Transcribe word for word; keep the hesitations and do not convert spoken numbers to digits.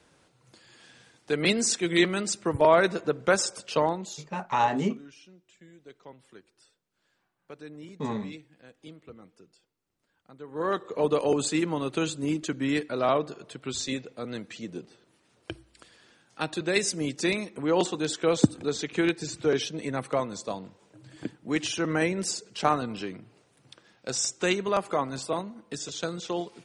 The Minsk agreements provide the best chance for a solution to the conflict, but they need to be uh, implemented. And the work of the O S C E monitors need to be allowed to proceed unimpeded. At today's meeting, we also discussed the security situation in Afghanistan, which remains challenging. A stable Afghanistan is essential